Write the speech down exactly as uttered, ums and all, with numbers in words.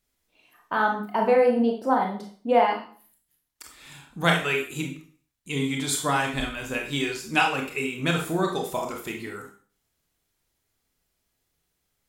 Um, a very unique blend, yeah. Right, like he, you know, you describe him as that he is not like a metaphorical father figure,